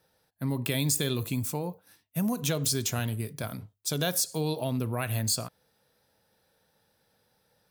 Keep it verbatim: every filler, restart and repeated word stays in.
and what gains they're looking for and what jobs they're trying to get done. So that's all on the right-hand side.